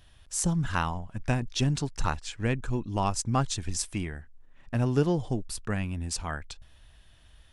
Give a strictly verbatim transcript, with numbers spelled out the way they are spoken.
Somehow, at that gentle touch, Redcoat lost much of his fear, and a little hope sprang in his heart.